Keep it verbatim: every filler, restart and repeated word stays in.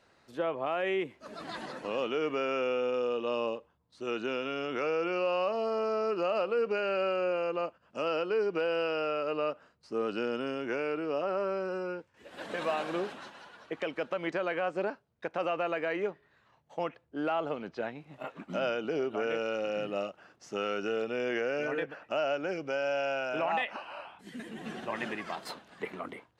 जा भाई बेला सजन घर झाल बेला हल बेला सजन घर बांगरू एक कलकत्ता मीठा लगा जरा कथा ज्यादा लगाइयो होंठ लाल होने चाहिए। हल बेला सजन घर हल बेला लौंडे लौंडे मेरी बात सुन देख लौंडे